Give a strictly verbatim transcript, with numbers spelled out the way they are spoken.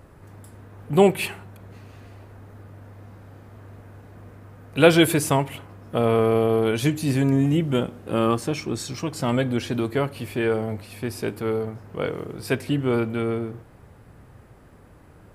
Donc, là j'ai fait simple. Euh, j'ai utilisé une lib, euh, ça je, je crois que c'est un mec de chez Docker qui fait, euh, qui fait cette, euh, ouais, cette lib de,